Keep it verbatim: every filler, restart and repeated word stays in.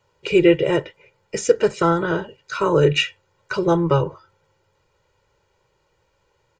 Educated at Isipathana College, Colombo.